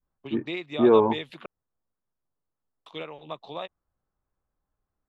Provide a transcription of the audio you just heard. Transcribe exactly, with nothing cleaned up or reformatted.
Çocuk değil ya, adam Yo. Benfica olmak kolay.